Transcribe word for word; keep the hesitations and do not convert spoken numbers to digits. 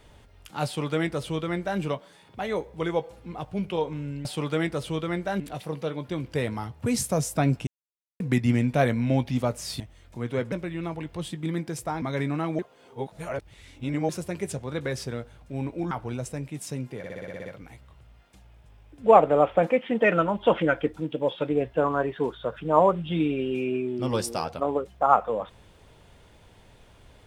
Assolutamente, assolutamente Angelo, ma io volevo appunto mh, assolutamente, assolutamente Angelo, affrontare con te un tema. Questa stanchezza dovrebbe diventare motivazione, come tu hai sempre di un Napoli possibilmente stanco, magari non ha un o in questa stanchezza potrebbe essere un, un Napoli, la stanchezza interna, ecco. Guarda, la stanchezza interna non so fino a che punto possa diventare una risorsa, fino ad oggi non lo è stata. Non lo è stato.